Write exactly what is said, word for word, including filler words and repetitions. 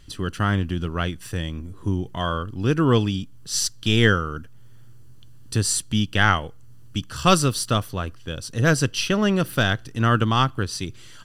who are trying to do the right thing, who are literally scared to speak out because of stuff like this. It has a chilling effect in our democracy.